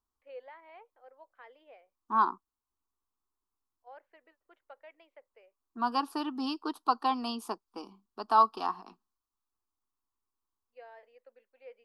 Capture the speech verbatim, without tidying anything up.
थैला है और वो खाली है। हाँ, और फिर भी कुछ पकड़ नहीं सकते। मगर फिर भी कुछ पकड़ नहीं सकते, बताओ क्या है। यार ये तो बिल्कुल ही अजीब